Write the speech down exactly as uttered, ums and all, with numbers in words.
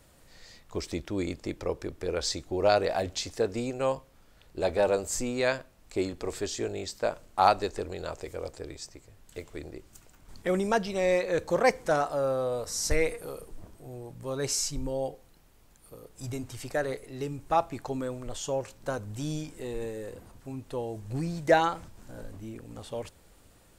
costituiti proprio per assicurare al cittadino la garanzia che il professionista ha determinate caratteristiche e quindi... È un'immagine eh, corretta eh, se eh, volessimo eh, identificare l'Enpapi come una sorta di eh, appunto guida, eh, di una sorta